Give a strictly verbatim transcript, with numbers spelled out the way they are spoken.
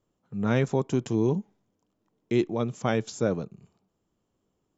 nine four two two, eight one five seven.